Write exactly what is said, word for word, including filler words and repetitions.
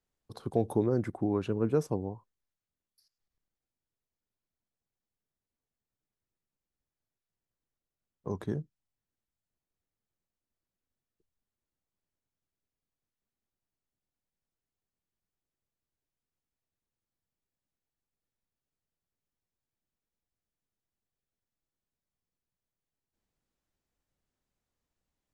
Un truc en commun, du coup, euh, j'aimerais bien savoir. Ok,